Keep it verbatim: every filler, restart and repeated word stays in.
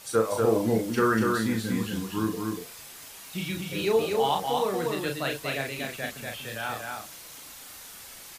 So a whole week during the season, which is brutal. Did you feel awful, or was it just like they got to keep checking that shit out?